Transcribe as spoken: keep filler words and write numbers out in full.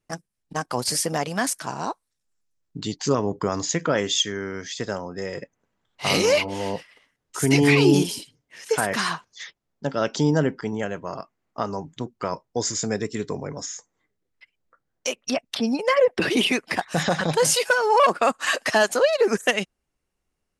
な、なんかおすすめありますか？実は僕、あの、世界一周してたので、あえー、の、世界国、ですはい。か？なんか気になる国あれば、あの、どっかおすすめできると思います。え、いや、気になるというか、私はもう数えるぐらい。